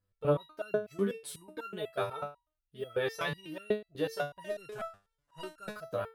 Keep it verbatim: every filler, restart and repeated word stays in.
प्रवक्ता जूडिथ स्लूटर ने कहा, "यह वैसा ही है जैसा पहले था, हल्का खतरा।"